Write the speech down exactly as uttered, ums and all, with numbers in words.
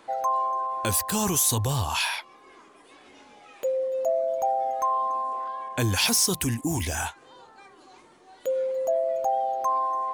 أذكار الصباح. الحصة الأولى.